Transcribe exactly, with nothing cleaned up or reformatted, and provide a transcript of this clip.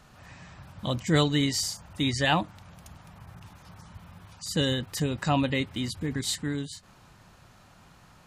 I'll drill these these out to, to accommodate these bigger screws.